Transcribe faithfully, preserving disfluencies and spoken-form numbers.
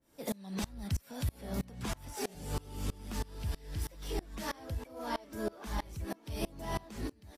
In my mind, let's fulfill the prophecy. Who's the cute guy with the wide blue eyes and the big bad?